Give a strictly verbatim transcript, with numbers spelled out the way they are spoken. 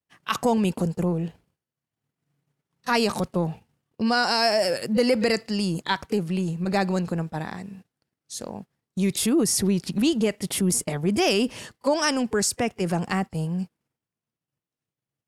Ako ang may control. Kaya ko to. Uma, uh, deliberately, actively, magagawan ko ng paraan. So, you choose. We, we get to choose every day kung anong perspective ang ating